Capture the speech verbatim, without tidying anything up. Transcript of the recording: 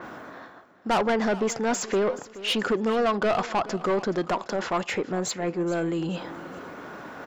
But when her business failed, she could no longer afford to go to the doctor for treatments regularly.